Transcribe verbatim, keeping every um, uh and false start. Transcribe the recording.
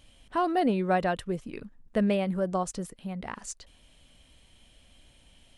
"How many ride out with you?" the man who had lost his hand asked.